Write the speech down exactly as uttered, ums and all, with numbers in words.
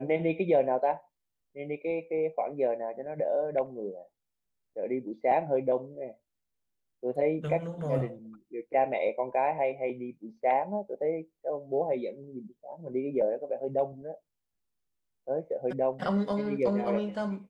Nên đi cái giờ nào ta? Nên đi cái cái khoảng giờ nào cho nó đỡ đông người à? Đỡ đi buổi sáng hơi đông nè. Tôi thấy đúng, các đúng gia đình cha mẹ con cái hay hay đi buổi sáng á, tôi thấy các ông bố hay dẫn đi buổi sáng, mà đi cái giờ đó có vẻ hơi đông đó. Tới sẽ hơi đông. Ông ông ông, ông yên tâm,